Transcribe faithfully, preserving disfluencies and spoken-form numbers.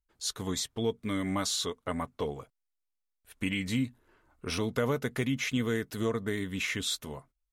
сквозь плотную массу аматола. Впереди желтовато-коричневое твердое вещество.